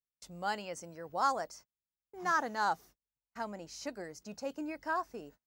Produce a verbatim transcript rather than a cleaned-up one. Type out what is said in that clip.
Money is in your wallet? Not enough. How many sugars do you take in your coffee?